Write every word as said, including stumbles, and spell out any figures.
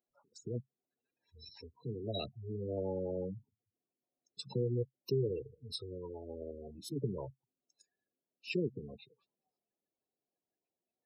ですね。えっと、まあ、あのー、そこをもって、その、すべての教育の